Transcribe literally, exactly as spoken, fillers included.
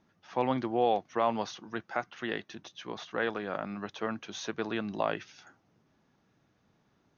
Following the war, Brown was repatriated to Australia and returned to civilian life.